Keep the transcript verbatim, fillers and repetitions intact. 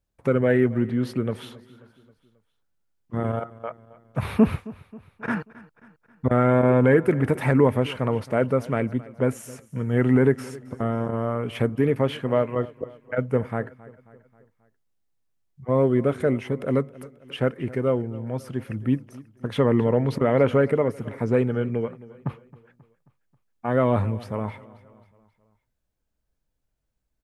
احترم اي بروديوس لنفسه. ما ما لقيت البيتات حلوه فشخ، انا مستعد اسمع البيت بس من غير ليركس. شدني فشخ بقى الراجل قدم حاجه. هو بيدخل شويه آلات شرقي كده ومصري في البيت، حاجه شبه اللي مروان موسى بيعملها شويه كده بس في الحزين منه بقى. حاجه وهم بصراحه.